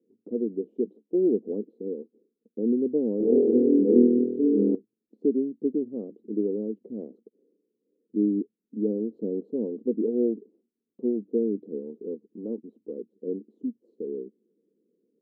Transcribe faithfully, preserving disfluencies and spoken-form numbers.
covered with ships full of white sails, and in the barn maids sitting picking hops into a large cask. The young sang songs, but the old told fairy tales of mountain sprites and soothsayers.